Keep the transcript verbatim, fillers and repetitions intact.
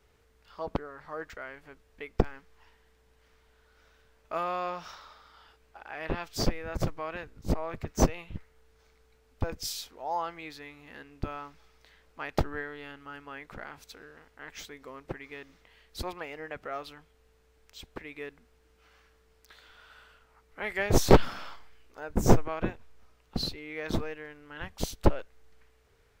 help your hard drive a big time. Uh, I'd have to say that's about it. That's all I could say. That's all I'm using, and uh, my Terraria and my Minecraft are actually going pretty good. So is my internet browser. It's pretty good. Alright guys, that's about it. I'll see you guys later in my next tut.